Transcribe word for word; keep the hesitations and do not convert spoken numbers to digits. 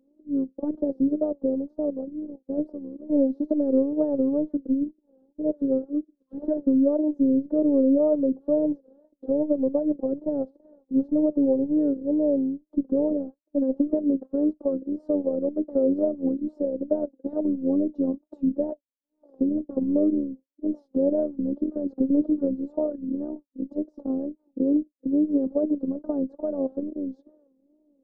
You podcast is about them. It's not about you. Absolutely. It's just a matter of weather, recipe. Get up your check who your audience is. Go to where they are. Make friends. Tell them about your podcast. Listen to what they want to hear. And then keep going. And I think that make friends part is so vital because of what you said about how we want to jump to that thing of promoting instead of making friends. Because making friends is hard, you know? It takes time. And the example I give to my clients quite often is